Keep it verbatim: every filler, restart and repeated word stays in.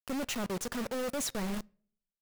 taken the trouble to come all this way.